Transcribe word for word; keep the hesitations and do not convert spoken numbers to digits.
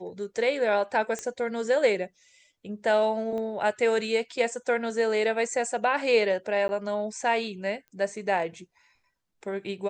do trailer, ela tá com essa tornozeleira. Então, a teoria é que essa tornozeleira vai ser essa barreira para ela não sair, né, da cidade. Por, igual